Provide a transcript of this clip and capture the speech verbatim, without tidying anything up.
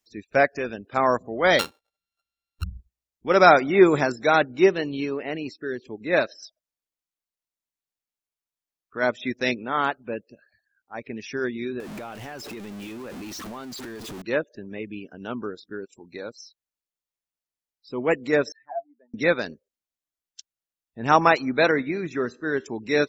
effective and powerful way. What about you? Has God given you any spiritual gifts? Perhaps you think not, but I can assure you that God has given you at least one spiritual gift and maybe a number of spiritual gifts. So what gifts have you been given? And how might you better use your spiritual gifts